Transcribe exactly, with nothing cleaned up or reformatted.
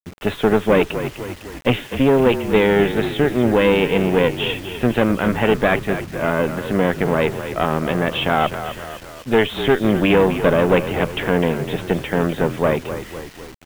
just sort of like, I feel like there's a certain way in which, since I'm, I'm headed back to uh, This American Life um, and that shop, there's certain wheels that I like to have turning, just in terms of like,